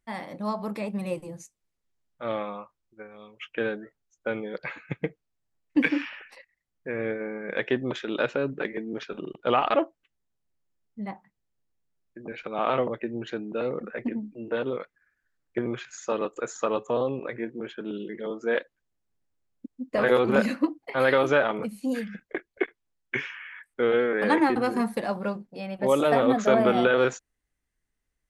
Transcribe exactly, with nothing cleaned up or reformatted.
آه، اللي هو برج عيد ميلادي اصلا. اه، ده المشكلة دي. استني بقى. آه، أكيد مش الأسد، أكيد مش ال- العقرب. لا. أكيد مش العقرب، أكيد مش الدلو، أكيد الدلو. أكيد مش السرط السرطان، أكيد مش الجوزاء. انت أنا قلت جوزاء. كله. أنا جوزاء عامة. في. آه، والله انا أكيد. بفهم في الابراج يعني، بس ولا أنا فاهمه اللي هو. أقسم بالله، بس